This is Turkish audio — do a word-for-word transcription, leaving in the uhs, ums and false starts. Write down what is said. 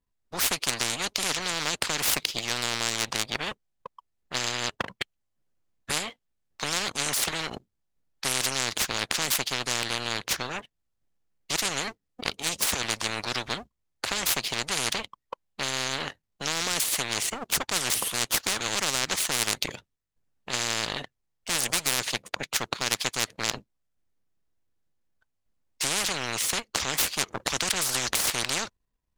Bu şekilde yiyor. Diğeri normal karışık yiyor, normal yediği gibi. Ee, ve bunların insülin değerini ölçüyorlar. Kan şekeri değerlerini ölçüyorlar. Birinin, ilk söylediğim grubun kan şekeri değeri e, normal seviyesinin çok az üstüne çıkıyor ve oralarda seyrediyor. E, düz bir grafik var, çok hareket etmeyen. Diğerinin ise kan şekeri o kadar hızlı yükseliyor